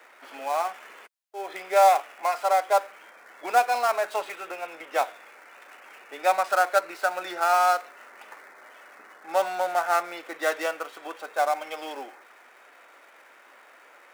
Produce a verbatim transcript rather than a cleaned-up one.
semua. Oh, sehingga masyarakat gunakanlah medsos itu dengan bijak. Hingga masyarakat bisa melihat, mem- memahami kejadian tersebut secara menyeluruh.